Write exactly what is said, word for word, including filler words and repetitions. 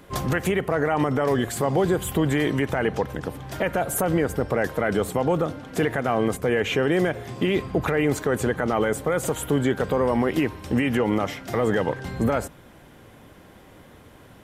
В эфире программа «Дороги к свободе», в студии Виталий Портников. Это совместный проект «Радио Свобода», телеканала «Настоящее время» и украинского телеканала «Эспрессо», в студии которого мы и ведем наш разговор. Здравствуйте.